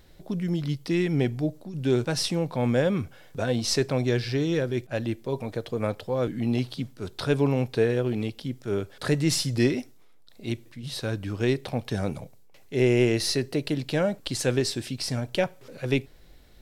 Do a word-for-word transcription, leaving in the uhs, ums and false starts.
Beaucoup d'humilité, mais beaucoup de passion quand même. Ben, il s'est engagé avec, à l'époque, en quatre-vingt-trois, une équipe très volontaire, une équipe très décidée. Et puis, ça a duré trente et un ans. Et c'était quelqu'un qui savait se fixer un cap avec